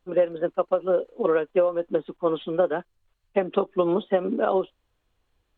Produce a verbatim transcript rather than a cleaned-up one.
camilerimizin kapalı olarak devam etmesi konusunda da hem toplumumuz hem